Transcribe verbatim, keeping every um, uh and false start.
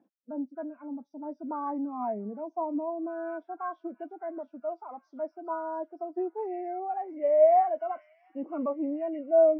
มันจะเป็นอารมณ์แบบสบายๆหน่อยไม่ต้องฟอร์มอลมากใช่เปล่าชุดก็จะเป็นแบบชุดเจ้าสาวแบบสบายๆก็ต้องชิลๆอะไรอย่างเงี้ยแล้วก็แบบมีความโบฮีเมียนนิดหนึ่ง